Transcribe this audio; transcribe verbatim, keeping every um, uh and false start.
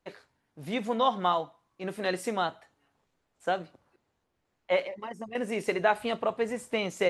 vivo normal. E no final ele se mata, sabe? É, é mais ou menos isso. Ele dá fim à própria existência.